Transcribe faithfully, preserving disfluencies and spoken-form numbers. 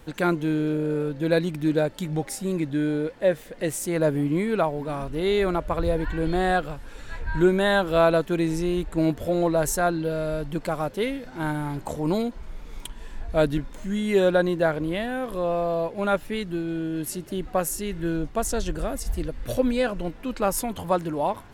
Quelqu'un de, de la Ligue de la kickboxing de F S C est venu, l'a regardé, on a parlé avec le maire. Le maire a autorisé qu'on prend la salle de karaté, un chrono. Depuis l'année dernière, on a fait de, c'était passé de passage gras, c'était la première dans toute la centre Val-de-Loire.